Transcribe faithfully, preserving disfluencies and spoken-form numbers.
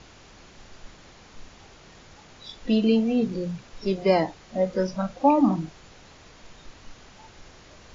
Спиливили тебя это знакомо?